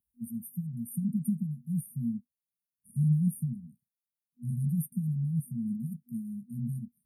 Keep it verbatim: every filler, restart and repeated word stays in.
is that some, some particular issue emotionally, and they just get emotionally with you, and then